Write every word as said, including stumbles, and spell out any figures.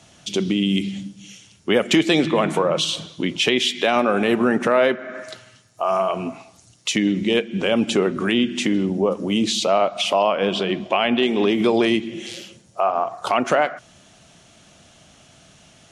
To be, we have two things going for us. We chase down our neighboring tribe um, to get them to agree to what we saw, saw as a binding legally uh, contract.